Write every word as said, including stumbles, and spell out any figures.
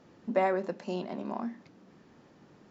bear with the pain anymore.